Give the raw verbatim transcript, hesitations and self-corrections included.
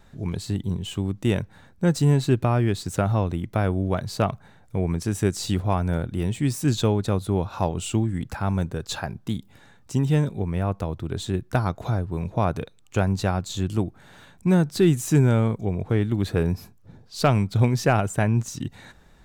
我们是影书店。那今天是八月十三号礼拜五晚上，我们这次的企划呢，连续四周叫做好书与他们的产地。今天我们要导读的是大块文化的专家之路。那这一次呢，我们会录成上中下三集。